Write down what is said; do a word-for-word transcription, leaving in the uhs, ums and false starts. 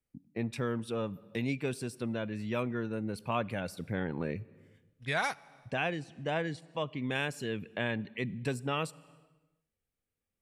in terms of an ecosystem that is younger than this podcast, apparently. Yeah. That is that is fucking massive, and it does not